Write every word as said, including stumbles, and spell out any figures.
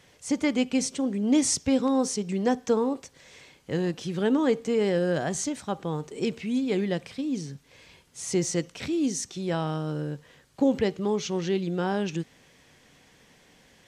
C'était des questions d'une espérance et d'une attente euh, qui vraiment étaient euh, assez frappantes. Et puis, il y a eu la crise. C'est cette crise qui a euh, complètement changé l'image de...